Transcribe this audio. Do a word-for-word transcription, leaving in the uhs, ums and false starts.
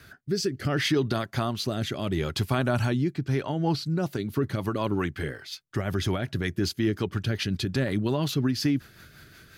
Visit carshield.com slash audio to find out how you could pay almost nothing for covered auto repairs. Drivers who activate this vehicle protection today will also receive